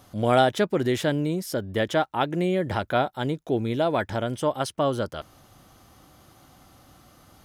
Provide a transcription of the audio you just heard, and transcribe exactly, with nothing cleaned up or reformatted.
मळाच्या प्रदेशांनी सद्याच्या आग्नेय ढाका आनी कोमिला वाठारांचो आस्पाव जाता.